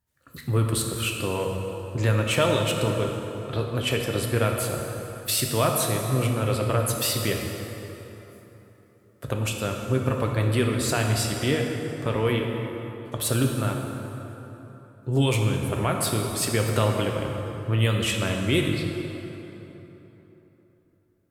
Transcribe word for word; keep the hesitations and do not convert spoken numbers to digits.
выпусков, что для начала, чтобы начать разбираться в ситуации, нужно разобраться в себе. Потому что мы, пропагандируя сами себе, порой абсолютно ложную информацию в себя вдалбливаем, в нее начинаем верить,